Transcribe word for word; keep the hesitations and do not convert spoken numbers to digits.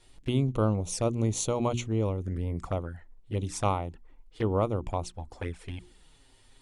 Being burned was suddenly so much realer than being clever. Yet he sighed. Here were other possible clay feet.